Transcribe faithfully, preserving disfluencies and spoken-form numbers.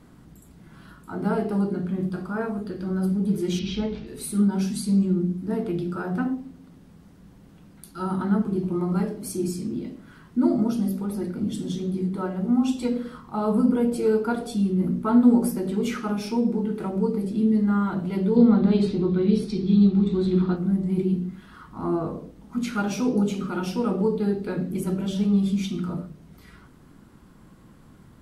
А да, это вот, например, такая вот, это у нас будет защищать всю нашу семью. Да, это Геката. Она будет помогать всей семье. Ну, можно использовать, конечно же, индивидуально. Вы можете выбрать картины. Панно, кстати, очень хорошо будут работать именно для дома, да, если вы повесите где-нибудь возле входной двери. Очень хорошо, очень хорошо работают изображения хищников.